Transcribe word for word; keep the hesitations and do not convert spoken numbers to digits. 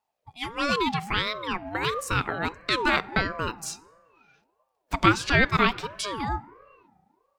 You really need to find your mindset on in that moment. The best job that I can do